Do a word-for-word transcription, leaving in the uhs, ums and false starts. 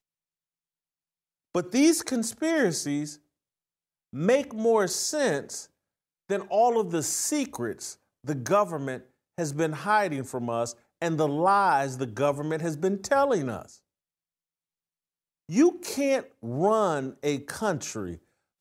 But these conspiracies make more sense than all of the secrets the government has been hiding from us and the lies the government has been telling us. You can't run a country